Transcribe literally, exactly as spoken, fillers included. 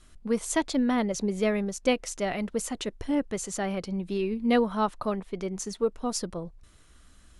With such a man as Miserrimus Dexter and with such a purpose as I had in view, no half-confidences were possible.